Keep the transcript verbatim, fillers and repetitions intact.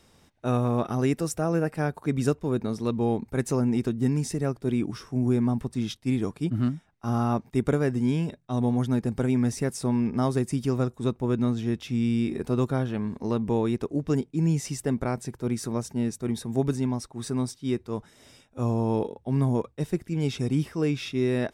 Uh, ale je to stále taká ako keby zodpovednosť, lebo predsa len je to denný seriál, ktorý už funguje, mám pocit, že štyri roky. Uh-huh. A tie prvé dni, alebo možno aj ten prvý mesiac som naozaj cítil veľkú zodpovednosť, že či to dokážem, lebo je to úplne iný systém práce, ktorý som vlastne, s ktorým som vôbec nemal skúsenosti. Je to uh, o mnoho efektívnejšie, rýchlejšie